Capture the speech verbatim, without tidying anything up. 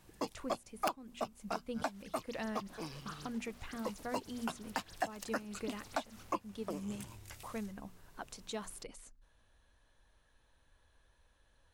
twist his conscience into thinking that he could earn a hundred pounds very easily by doing a good action and giving me, criminal, up to justice.